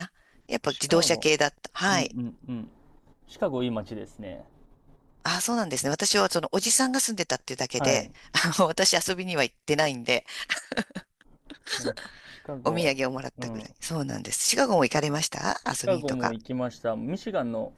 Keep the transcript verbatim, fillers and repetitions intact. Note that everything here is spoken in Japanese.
あ、やっぱ自動車シカゴ。系だった。うんはい。うんうん。シカゴいい街ですね。あ、そうなんですね。私はそのおじさんが住んでたっていうだけで、はい。あの、私遊びには行ってないんで、でもシカお土ゴ、産をもらっうん。たぐらい。そうなんです。シカゴも行かれました？シ遊びにとか。カゴも行きました。ミシガンの